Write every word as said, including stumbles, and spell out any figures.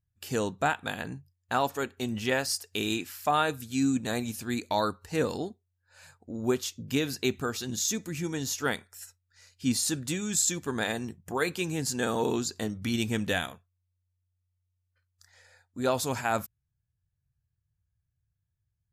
kill Batman, Alfred ingests a five U ninety-three R pill, which gives a person superhuman strength. He subdues Superman, breaking his nose and beating him down. We also have